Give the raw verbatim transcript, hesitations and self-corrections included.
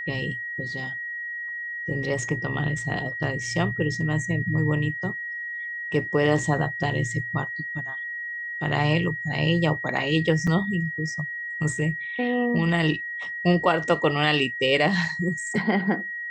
Y ahí, pues ya tendrías que tomar esa otra decisión, pero se me hace muy bonito que puedas adaptar ese cuarto para, para él o para ella o para ellos, ¿no? Incluso, no sé, Sí. una, li- un cuarto con una litera, no sé.